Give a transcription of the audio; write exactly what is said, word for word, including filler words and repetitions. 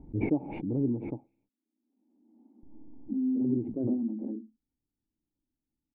ما شحش، ده راجل ما شحش، راجل اشتغل.